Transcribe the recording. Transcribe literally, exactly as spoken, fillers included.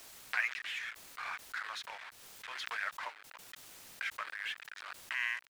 Eigentlich kann das auch von so herkommen und eine spannende Geschichte sein.